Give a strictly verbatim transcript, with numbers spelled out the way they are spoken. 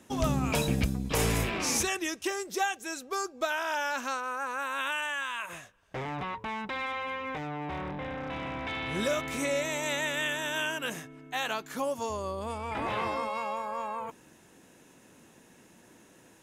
Said you can't judge this book by looking at a cover.